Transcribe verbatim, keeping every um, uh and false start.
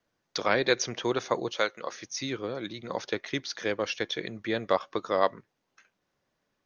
Drei der zum Tode verurteilten Offiziere liegen auf der Kriegsgräberstätte in Birnbach begraben.